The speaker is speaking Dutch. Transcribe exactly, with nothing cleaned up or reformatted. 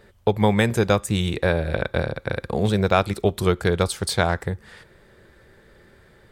Op momenten dat hij uh, uh, ons inderdaad liet opdrukken, dat soort zaken.